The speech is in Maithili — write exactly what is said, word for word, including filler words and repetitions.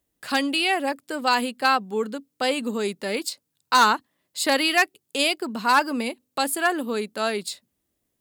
खण्डीय रक्तवाहिका बुर्द पैघ होइत अछि आ शरीरक एक भागमे पसरल होइत अछि।